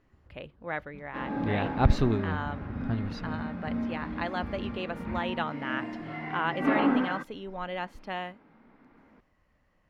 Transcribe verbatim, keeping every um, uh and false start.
okay, wherever you're at. Right? Yeah, absolutely. Um, one hundred percent. Uh, but yeah, I love that you gave us light on that. Uh, is there anything else that you wanted us to